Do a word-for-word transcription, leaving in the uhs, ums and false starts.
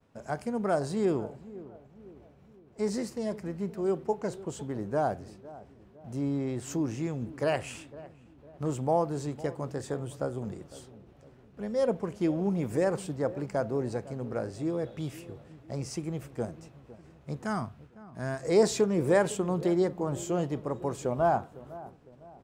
Aqui no Brasil, existem, acredito eu, poucas possibilidades de surgir um crash nos moldes em que aconteceu nos Estados Unidos. Primeiro porque o universo de aplicadores aqui no Brasil é pífio, é insignificante. Então, esse universo não teria condições de proporcionar